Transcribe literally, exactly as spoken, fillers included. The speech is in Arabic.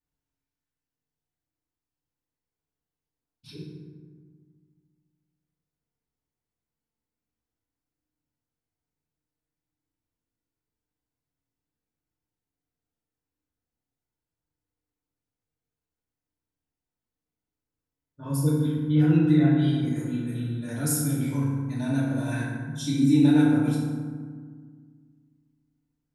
Sí. قصدك في عند يعني ال- الرسم الحر، ان انا ابقى مش بايدي ان انا ابقى برسم.